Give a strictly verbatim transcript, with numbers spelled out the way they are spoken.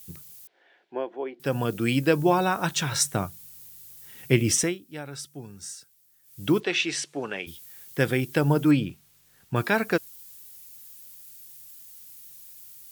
Mă voi tămădui de boala aceasta. Elisei i-a răspuns: du-te și spune-i, te vei tămădui, măcar că